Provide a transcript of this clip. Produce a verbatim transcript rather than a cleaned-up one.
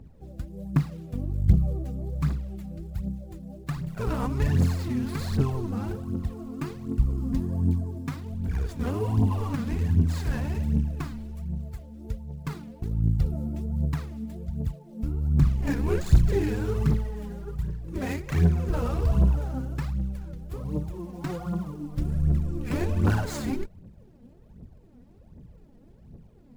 I miss you so much. There's no one inside. And we're still making love in my secret.